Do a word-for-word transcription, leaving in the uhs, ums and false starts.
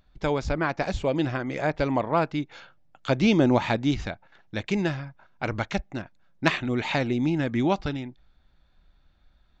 وسمعت أسوأ منها مئات المرات قديما وحديثا، لكنها أربكتنا نحن الحالمين بوطن